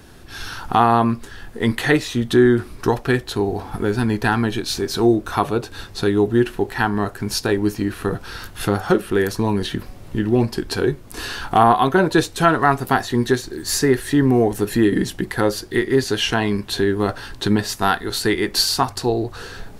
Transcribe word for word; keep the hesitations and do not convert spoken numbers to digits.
Um, in case you do drop it or there's any damage, it's it's all covered, so your beautiful camera can stay with you for for hopefully as long as you you'd want it to. Uh, I'm going to just turn it around to the back so you can just see a few more of the views, because it is a shame to uh, to miss that. You'll see it's subtle